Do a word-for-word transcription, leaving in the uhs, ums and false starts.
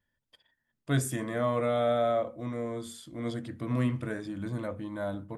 Pues tiene ahora unos, unos equipos muy impredecibles en la final